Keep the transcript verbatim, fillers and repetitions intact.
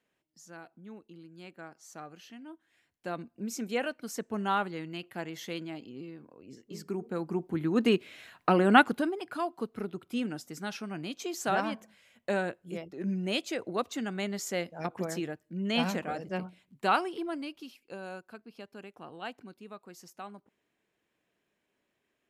za nju ili njega savršeno, da, mislim, vjerojatno se ponavljaju neka rješenja iz, iz grupe u grupu ljudi, ali onako, to je meni kao kod produktivnosti, znaš, ono, neće i savjet, uh, neće uopće na mene se Tako aplicirati, je. neće Tako raditi. Je, da. da li ima nekih, uh, kako bih ja to rekla, light motiva koji se stalno